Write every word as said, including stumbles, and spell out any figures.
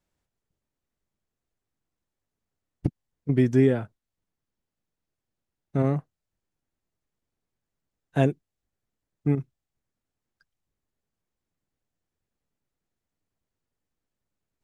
بيضيع. اه. أن... مم.